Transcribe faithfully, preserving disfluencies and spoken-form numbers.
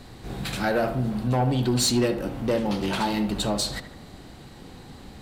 I don't, normally don't see that them on the high-end guitars.